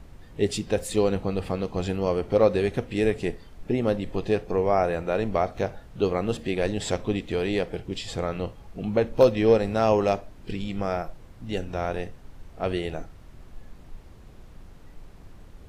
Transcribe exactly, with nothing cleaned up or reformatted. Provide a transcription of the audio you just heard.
eccitazione quando fanno cose nuove, però deve capire che prima di poter provare ad andare in barca dovranno spiegargli un sacco di teoria, per cui ci saranno un bel po' di ore in aula prima di andare a vela.